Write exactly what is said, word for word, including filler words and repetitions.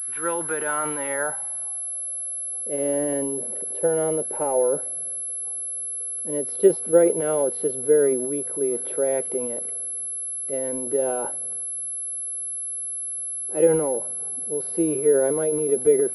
drill bit on there and turn on the power. And it's just, right now, it's just very weakly attracting it. And uh, I don't know. We'll see here. I might need a bigger